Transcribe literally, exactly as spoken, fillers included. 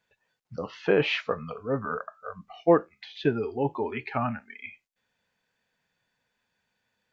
The fish from the river are important to the local economy.